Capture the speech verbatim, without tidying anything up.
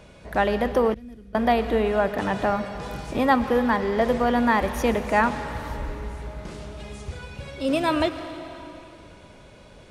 തക്കാളിയുടെ തോല് നിർബന്ധമായിട്ട് ഒഴിവാക്കണം കേട്ടോ. ഇനി നമുക്കിത് നല്ലതുപോലെ ഒന്ന് അരച്ചെടുക്കാം. ഇനി നമ്മൾ